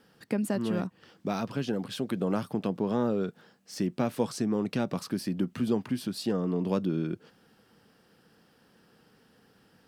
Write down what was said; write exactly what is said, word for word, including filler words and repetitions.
comme ça, tu ouais. vois. Bah après, j'ai l'impression que dans l'art contemporain, euh, c'est pas forcément le cas parce que c'est de plus en plus aussi un endroit de...